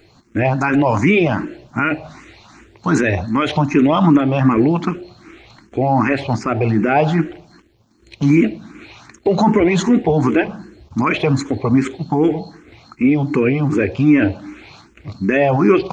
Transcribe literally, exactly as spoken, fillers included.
né, das novinhas, né? Pois é, nós continuamos na mesma luta, com responsabilidade e com compromisso com o povo, né? Nós temos compromisso com o povo, e o Toinho, o Zequinha, Del e os